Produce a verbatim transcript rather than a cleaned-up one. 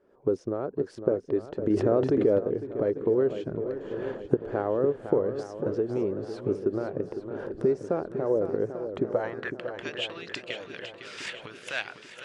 was not expected to be held together by coercion. The power of force as a means was denied. They sought, however, to bind it perpetually together with that